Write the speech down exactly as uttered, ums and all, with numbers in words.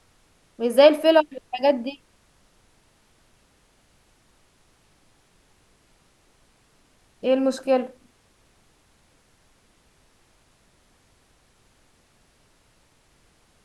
مش زي الفيلر والحاجات دي. ايه المشكلة؟